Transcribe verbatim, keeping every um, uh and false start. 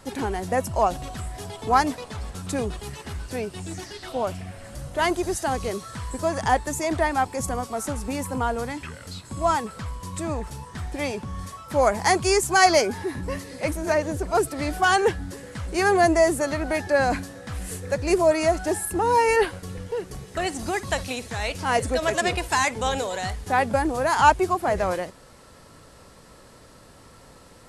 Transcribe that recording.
उठाना है, that's all. One, two, three, four. Try and keep your stomach in because at the same time आपके stomach muscles भी इस्तेमाल हो रहे हैं. One, two, three, four, and keep smiling. Exercise is supposed to be fun, even when there's a little bit uh, तकलीफ हो रही है. Just smile. But it's good तकलीफ, right? हाँ, it's good. इसका मतलब है कि fat burn हो रहा है. Fat burn हो रहा है, आप ही को फायदा हो रहा है.